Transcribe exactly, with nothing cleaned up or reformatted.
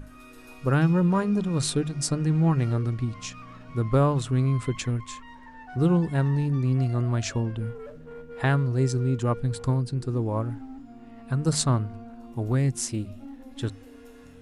But I am reminded of a certain Sunday morning on the beach, the bells ringing for church, little Emily leaning on my shoulder, Ham lazily dropping stones into the water, and the sun, away at sea, just